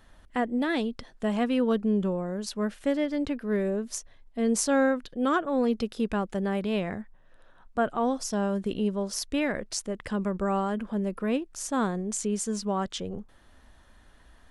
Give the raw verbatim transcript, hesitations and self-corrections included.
At night, the heavy wooden doors were fitted into grooves and served not only to keep out the night air, but also the evil spirits that come abroad when the great sun ceases watching.